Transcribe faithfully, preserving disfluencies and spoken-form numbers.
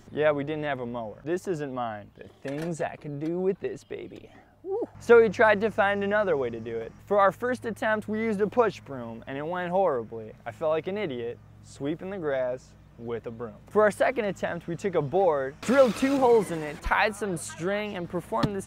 Yeah, we didn't have a mower. This isn't mine. The things I can do with this baby. Woo. So we tried to find another way to do it. For our first attempt, we used a push broom, and it went horribly. I felt like an idiot sweeping the grass with a broom. For our second attempt, we took a board, drilled two holes in it, tied some string, and performed this